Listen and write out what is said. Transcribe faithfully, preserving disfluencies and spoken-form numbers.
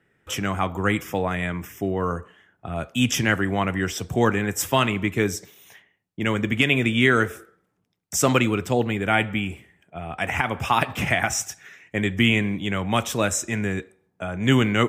You know how grateful I am for uh, each and every one of your support. And it's funny because, you know, in the beginning of the year, if somebody would have told me that I'd be, uh, I'd have a podcast and it'd be in, you know, much less in the uh, new and no,